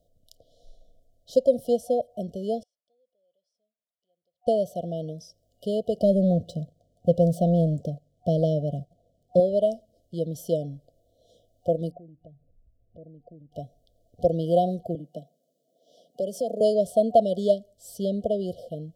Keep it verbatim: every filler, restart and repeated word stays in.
Yo confieso ante Dios y ante ustedes, hermanos, que he pecado mucho de pensamiento, palabra, obra y omisión, por mi culpa, por mi culpa, por mi gran culpa. Por eso ruego a Santa María, siempre Virgen,